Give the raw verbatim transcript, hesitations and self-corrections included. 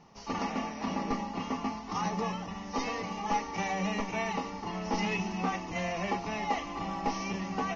I will sing like David, sing like David.